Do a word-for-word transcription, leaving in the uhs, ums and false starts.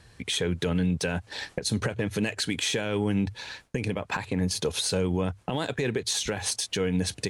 week's show done and uh, get some prep in for next week's show and thinking about packing and stuff. So uh, I might appear a bit stressed during this particular